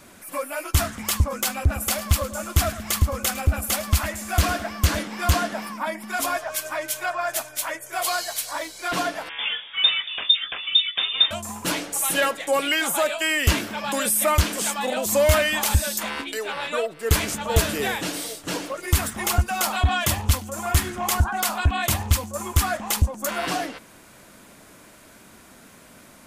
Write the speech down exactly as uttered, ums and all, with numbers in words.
Se atualiza aqui dos Santos Cruzões e o Broker dos Brokers.